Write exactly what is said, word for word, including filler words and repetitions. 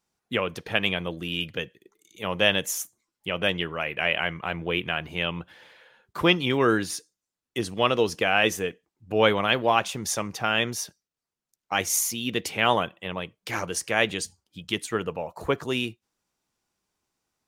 you know, depending on the league, but you know, then it's, you know, then you're right. I, I'm, I'm waiting on him. Quinn Ewers is one of those guys that, boy, when I watch him, sometimes I see the talent and I'm like, God, this guy just, he gets rid of the ball quickly.